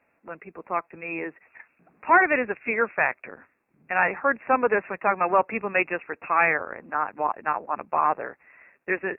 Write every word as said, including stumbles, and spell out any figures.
when people talk to me is part of it is a fear factor. And I heard some of this when talking about, well, people may just retire and not not want to bother. There's a